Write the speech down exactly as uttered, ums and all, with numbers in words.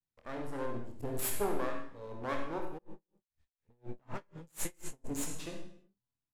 aynı zamanda gitariste olan Mark Knopfler daha iyi ses sintezi için